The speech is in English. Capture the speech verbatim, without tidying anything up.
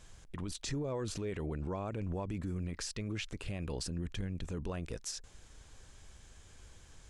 It was two hours later when Rod and Wobbegong extinguished the candles and returned to their blankets.